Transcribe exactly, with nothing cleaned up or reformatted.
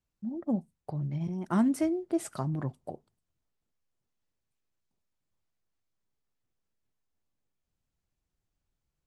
モロッコね。安全ですか、モロッコ？